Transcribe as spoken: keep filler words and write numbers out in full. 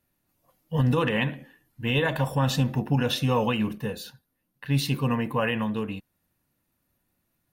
Ondoren, beheraka joan zen populazioa hogei urtez, krisi ekonomikoaren ondorioz.